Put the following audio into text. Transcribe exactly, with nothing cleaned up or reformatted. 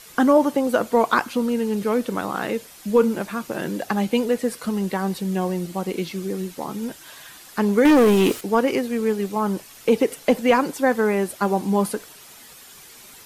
And all the things that have brought actual meaning and joy to my life wouldn't have happened. And I think this is coming down to knowing what it is you really want. And really, what it is we really want, if it's if the answer ever is, I want more success,